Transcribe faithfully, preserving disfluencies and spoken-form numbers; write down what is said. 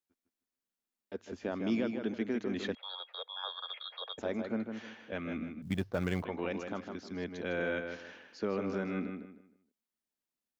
letztes Jahr mega gut entwickelt und ich schätze, zeigen können, ähm, wie das dann mit dem Konkurrenzkampf ist mit äh, Sørensen,